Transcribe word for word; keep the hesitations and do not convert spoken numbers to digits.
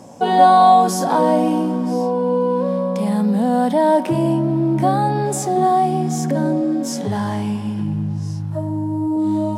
Blaues Eis, der Mörder ging ganz leis, ganz leis.